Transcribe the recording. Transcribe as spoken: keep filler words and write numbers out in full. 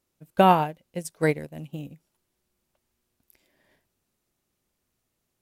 if God is greater than he.